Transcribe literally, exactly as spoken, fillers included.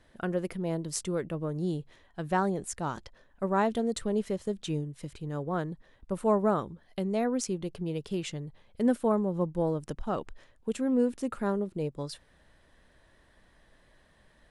under the command of Stuart d'Aubigny, a valiant Scot, arrived on the twenty-fifth of June, fifteen oh one, before Rome, and there received a communication in the form of a bull of the Pope, which removed the crown of Naples